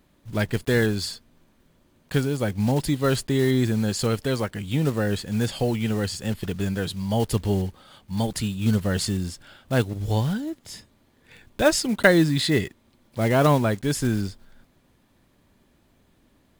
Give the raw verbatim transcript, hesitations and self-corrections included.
Like if there's, because there's like multiverse theories, and there's, so if there's like a universe and this whole universe is infinite, but then there's multiple multi-universes, like what? That's some crazy shit. Like I don't like, this is,